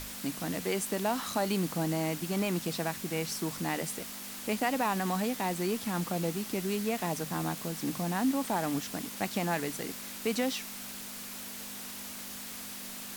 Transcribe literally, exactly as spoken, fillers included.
میکنه، به اصطلاح خالی میکنه، دیگه نمیکشه وقتی بهش سوخت نرسه. بهتره برنامه‌های غذایی کم کالری که روی یه غذا تمرکز میکنن رو فراموش کنید و کنار بذارید. به جاش